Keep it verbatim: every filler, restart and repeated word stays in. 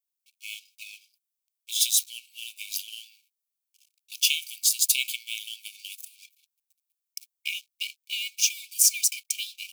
And um, it's just been one of these long achievements that's taken me longer than I thought. And, but I'm sure listeners can tell that